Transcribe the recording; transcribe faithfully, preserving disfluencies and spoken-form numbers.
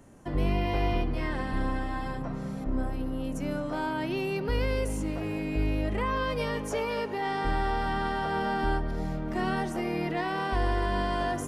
Меня, мои дела и мысли ранят тебя каждый раз,